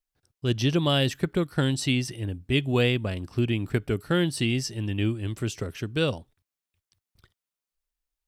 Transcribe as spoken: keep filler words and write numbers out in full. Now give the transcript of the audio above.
legitimize cryptocurrencies in a big way by including cryptocurrencies in the new infrastructure bill.